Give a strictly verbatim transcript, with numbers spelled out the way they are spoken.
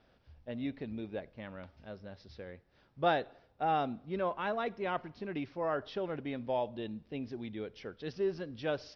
and you can move that camera as necessary. But, um, you know, I like the opportunity for our children to be involved in things that we do at church. This isn't just